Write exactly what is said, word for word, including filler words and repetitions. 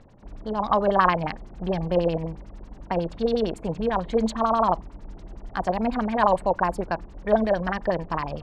ลองเอาเวลาเนี่ยเบี่ยงเบนไปที่สิ่งที่เราชื่นชอบอาจจะไม่ทำให้เราโฟกัสอยู่กับเรื่องเดิมมากเกินไป